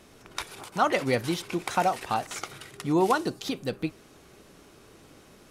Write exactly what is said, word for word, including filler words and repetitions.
Now that we have these two cutout parts, you will want to keep the picture